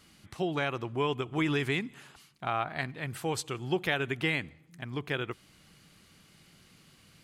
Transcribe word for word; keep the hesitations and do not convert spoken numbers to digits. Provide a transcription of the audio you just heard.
pulled out of the world that we live in uh, and, and forced to look at it again and look at it